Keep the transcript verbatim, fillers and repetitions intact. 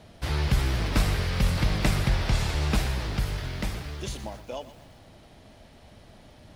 This is Mark Feldman.